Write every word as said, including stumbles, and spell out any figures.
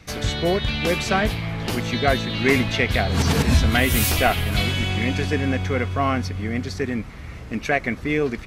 It's a sport website which you guys should really check out. It's, it's amazing stuff. You know, if you're interested in the Tour de France, if you're interested in, in track and field, if